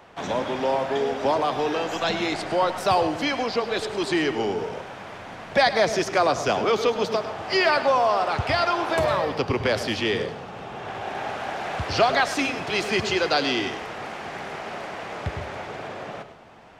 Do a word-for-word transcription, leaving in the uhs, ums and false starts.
Logo, logo, bola rolando na E A Sports, ao vivo, jogo exclusivo. Pega essa escalação, eu sou o Gustavo. E agora, quero ver alta para o P S G. Joga simples e tira dali.